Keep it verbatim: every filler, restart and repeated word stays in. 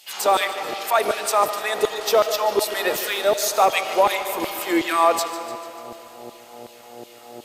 Time, five minutes after the end of the judge almost made it final, stabbing wide from a few yards.